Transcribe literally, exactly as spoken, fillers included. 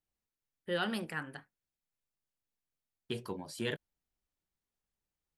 pero igual me encanta. Y es como cierto,